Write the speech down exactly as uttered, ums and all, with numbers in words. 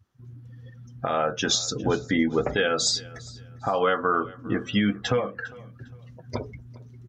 uh, just would be with this. However, if you took